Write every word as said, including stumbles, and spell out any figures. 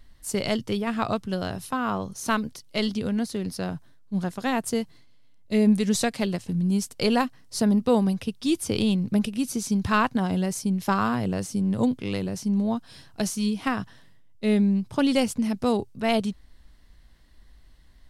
til alt det, jeg har oplevet og erfaret, samt alle de undersøgelser, hun refererer til, øh, vil du så kalde dig feminist? Eller som en bog, man kan give til en, man kan give til sin partner, eller sin far, eller sin onkel, eller sin mor, og sige, her, øh, prøv lige at læse den her bog, hvad er dit